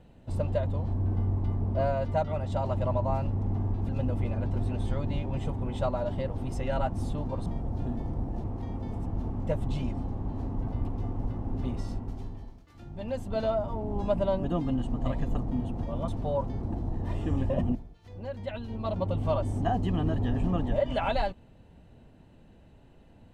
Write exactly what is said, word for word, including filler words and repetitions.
استمتعتوا. أه تابعونا ان شاء الله في رمضان في المنة وفينا على التلفزيون السعودي، ونشوفكم ان شاء الله على خير وفي سيارات سوبر تفجير. بيس. بالنسبه له مثلا بدون بالنسبه ترى كثرت بالنسبه والله سبورت. شوف لك نرجع لمربط الفرس. لا جبنا نرجع، ايش نرجع؟ الا على